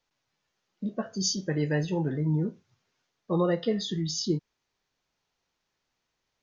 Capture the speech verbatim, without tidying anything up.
Il participe à l'évasion de Legno, pendant laquelle celui-ci est